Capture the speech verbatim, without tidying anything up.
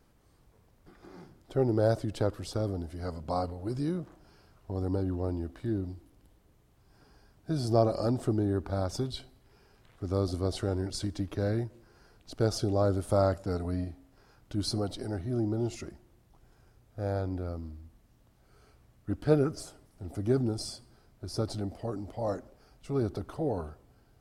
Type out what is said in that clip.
Turn to Matthew chapter seven if you have a Bible with you, or there may be one in your pew. This is not an unfamiliar passage for those of us around here at C T K, especially in light of the fact that we do so much inner healing ministry. And um, repentance and forgiveness is such an important part. It's really at the core